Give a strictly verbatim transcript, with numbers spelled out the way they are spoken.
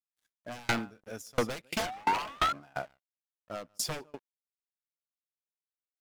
And uh, so they can't rely on that. Uh, so